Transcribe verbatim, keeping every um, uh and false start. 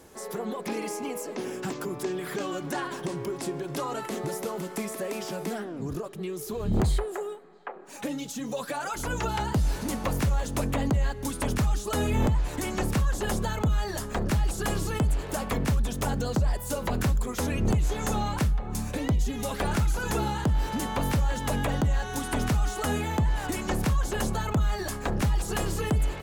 Промокли ресницы, окутали холода. Он был тебе дорог, но снова ты стоишь одна. Урок не усвоен, ничего, ничего хорошего не построишь, пока не отпустишь прошлое. И не сможешь нормально дальше жить. Так и будешь продолжать все вокруг крушить. Ничего, ничего хорошего не построишь, пока не отпустишь прошлое. И не сможешь нормально дальше жить.